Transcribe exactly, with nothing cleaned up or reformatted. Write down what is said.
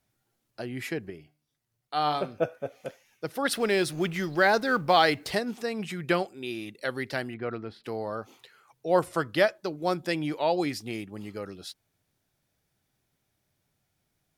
Uh, you should be. Um, the first one is, would you rather buy ten things you don't need every time you go to the store, or forget the one thing you always need when you go to the store?